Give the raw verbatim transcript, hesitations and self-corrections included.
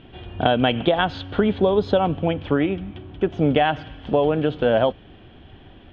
Uh, my gas pre-flow is set on point three. Get some gas flowing just to help